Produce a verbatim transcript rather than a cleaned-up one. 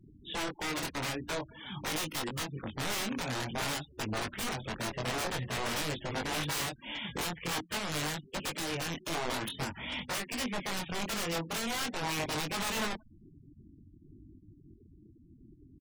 saco de cobalto, oye, que además digo, está bien para las ramas tecnologías, lo que dice Raúl, está bueno, esto es lo que les da, las criptomonedas y que caigan en la bolsa. La crisis en la frontera de Ucrania, que vaya a tener que variar